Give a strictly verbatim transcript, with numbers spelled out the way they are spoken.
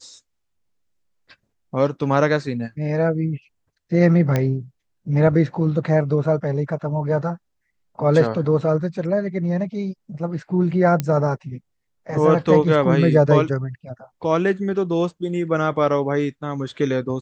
और तुम्हारा क्या सीन है? मेरा भी सेम ही भाई. मेरा भी स्कूल तो खैर दो साल पहले ही खत्म हो गया था. कॉलेज अच्छा। तो दो साल से चल रहा है, लेकिन ये है ना कि मतलब स्कूल की याद ज्यादा आती है. ऐसा और लगता है तो कि क्या स्कूल में भाई, ज्यादा कॉल एंजॉयमेंट किया था. कॉलेज में तो दोस्त भी नहीं बना पा रहा हूँ भाई, इतना मुश्किल है दोस्त